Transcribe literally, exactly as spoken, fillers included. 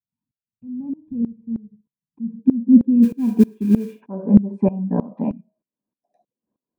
In many cases, this duplication of distribution was in the same building.